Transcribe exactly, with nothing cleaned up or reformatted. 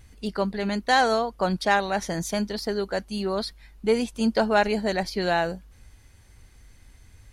y complementado con charlas en centros educativos de distintos barrios de la ciudad.